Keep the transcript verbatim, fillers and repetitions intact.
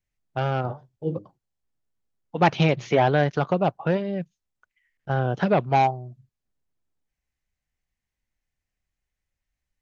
เอออุบอุบัติเหตุเสียเลยแล้วก็แบบเฮ้ยเออถ้าแบบมอง